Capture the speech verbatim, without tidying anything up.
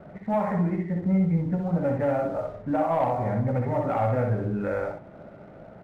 اكس واحد واكس اثنين بينتموا لمجال لا ار يعني لمجموعه الاعداد